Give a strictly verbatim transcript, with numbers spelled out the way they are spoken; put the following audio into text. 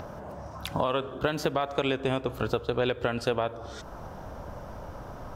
और फ्रंट से बात कर लेते हैं। तो फिर सबसे पहले फ्रंट से बात